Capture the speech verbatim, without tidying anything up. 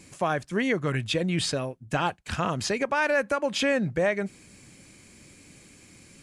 five three or go to genucel dot com. Say goodbye to that double chin. Bag and